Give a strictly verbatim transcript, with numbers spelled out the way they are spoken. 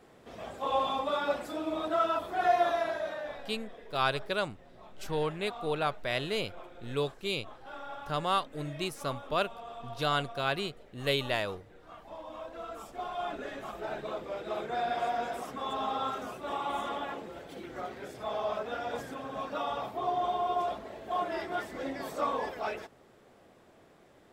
King कार्यक्रम छोड़ने Cola पैह्‌लें लोकें थमां उं'दी संपर्क जानकारी लेई लैओ।